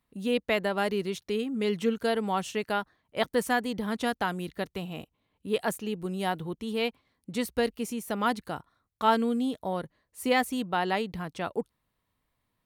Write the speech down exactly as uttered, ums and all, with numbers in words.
یہ پیداواری رشتے مل جل کر معاشرے کا اقتصادی ڈھانچہ تعمیر کرتے ہیں یہ اصلی بنیاد ہوتی ہے جس پر کسی سماج کا قانونی اور سیاسی بالائی ڈھانچہ اٹھ